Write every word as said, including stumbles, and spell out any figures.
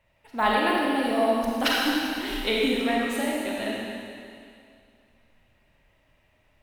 Välillä kyllä joo, mutta ei hirveän usein, joten